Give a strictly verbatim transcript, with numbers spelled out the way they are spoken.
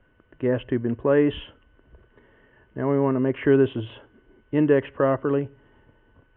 the gas tube in place. Now we want to make sure this is indexed properly.